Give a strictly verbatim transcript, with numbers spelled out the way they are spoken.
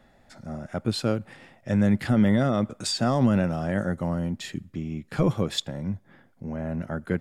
uh, episode. And then coming up, Salman and I are going to be co-hosting when our good